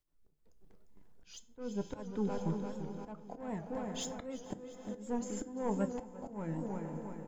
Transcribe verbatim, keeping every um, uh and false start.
Что за подуху такое? Что это за слово такое?